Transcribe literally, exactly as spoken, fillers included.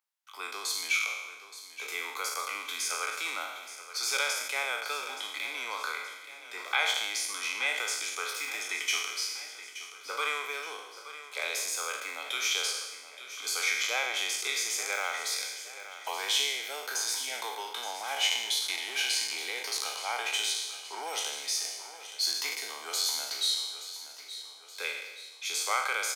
Klaidos miško. Tad jeigu kas pakliūtų į sąvartyną, susirasti kelią atgal būtų gryni juokai. Taip aiškiai jis nužymėtas išbarstytais daikčiukais. Dabar jau vėlu. Kelias į sąvartyną tuščias, visos šiukšliavežės ilsisi garažuose. O vežėjai velkasi sniego baltumo marškinius ir rišasi gėlėtus kaklaraiščius, ruošdamiesi sutikti naujosius metus. Taip, šis vakaras